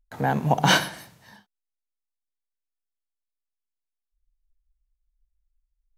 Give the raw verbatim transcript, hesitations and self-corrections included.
même moi.